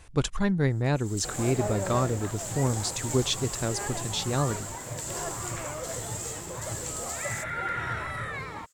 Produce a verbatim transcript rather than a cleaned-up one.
But primary matter was created by God under the forms to which it has potentiality.